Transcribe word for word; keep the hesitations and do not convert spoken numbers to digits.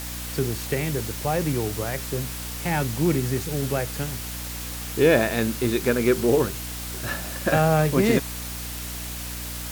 to the standard to play the All Blacks, and how good is this All Black team? Yeah, and is it going to get boring? Uh, yeah.